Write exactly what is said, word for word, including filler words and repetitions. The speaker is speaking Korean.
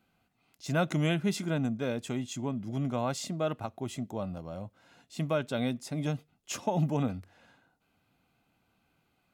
지난 금요일 회식을 했는데 저희 직원 누군가와 신발을 바꿔 신고 왔나 봐요. 신발장에 생전 처음 보는